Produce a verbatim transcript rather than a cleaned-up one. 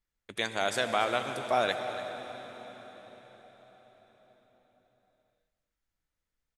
¿Qué piensas hacer? ¿Vas a hablar con tus padres?